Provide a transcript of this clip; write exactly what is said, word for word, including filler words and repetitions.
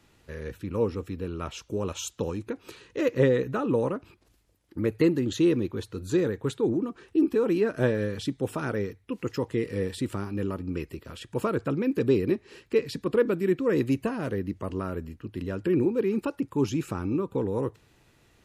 eh, filosofi della scuola stoica, e eh, da allora, mettendo insieme questo zero e questo uno, in teoria eh, si può fare tutto ciò che eh, si fa nell'aritmetica. Si può fare talmente bene che si potrebbe addirittura evitare di parlare di tutti gli altri numeri, e infatti così fanno coloro